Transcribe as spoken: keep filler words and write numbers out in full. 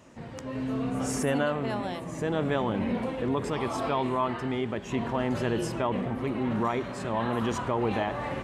Cinavillin. Cinavillin. It looks like it's spelled wrong to me, but she claims that it's spelled completely right, so I'm going to just go with that.